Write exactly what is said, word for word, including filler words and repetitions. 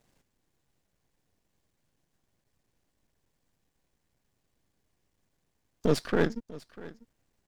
That's crazy. That's crazy.